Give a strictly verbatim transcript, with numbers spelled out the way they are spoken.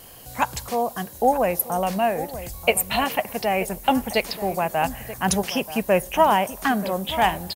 Practical and always a la mode, it's perfect for days of unpredictable weather and will keep you both dry and on trend.